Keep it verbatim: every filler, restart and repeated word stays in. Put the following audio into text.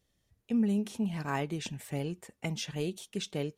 Im linken heraldischen Feld ein schräg gestellter